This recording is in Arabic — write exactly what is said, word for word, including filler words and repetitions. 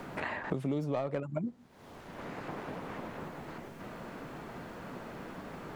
بفلوس بقى وكده.